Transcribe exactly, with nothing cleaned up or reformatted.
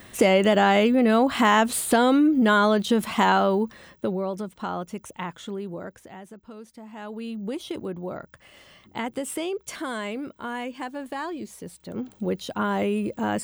say that I, you know, have some knowledge of how the world of politics actually works as opposed to how we wish it would work. At the same time, I have a value system, which I uh,